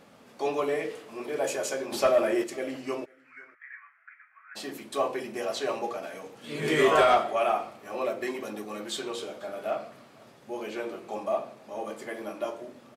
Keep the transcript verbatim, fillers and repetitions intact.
Congolais, monde la chasse de Moussala na ye, tikali yom. Chez Victoire pour libération en Mboka na yo. Voilà, et on a bengi bande qu'on a mis sur le Canada pour rejoindre le combat, on va tikali nandaku.